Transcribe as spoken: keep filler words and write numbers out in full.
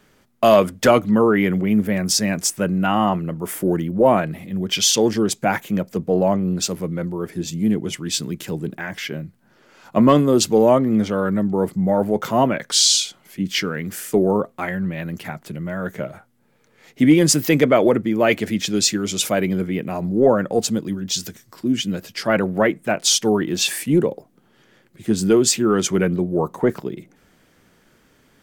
of Doug Murray and Wayne Van Zant's The Nam, number forty-one, in which a soldier is backing up the belongings of a member of his unit was recently killed in action. Among those belongings are a number of Marvel comics featuring Thor, Iron Man, and Captain America. He begins to think about what it'd be like if each of those heroes was fighting in the Vietnam War, and ultimately reaches the conclusion that to try to write that story is futile, because those heroes would end the war quickly.